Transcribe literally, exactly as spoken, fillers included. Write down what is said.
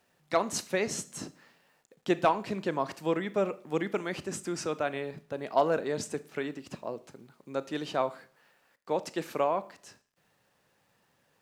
ganz fest Gedanken gemacht, worüber, worüber möchtest du so deine, deine allererste Predigt halten? Und natürlich auch Gott gefragt,